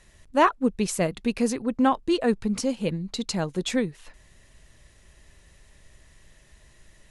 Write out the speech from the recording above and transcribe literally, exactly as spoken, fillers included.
That would be said because it would not be open to him to tell the truth.